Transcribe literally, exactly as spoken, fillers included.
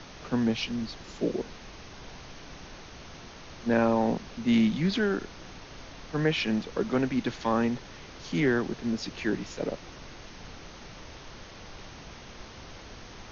permissions for. Now, the user permissions are going to be defined here within the security setup.